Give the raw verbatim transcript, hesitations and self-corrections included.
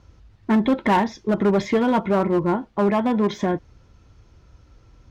En tot cas, l'aprovació de la pròrroga haurà de dur-se a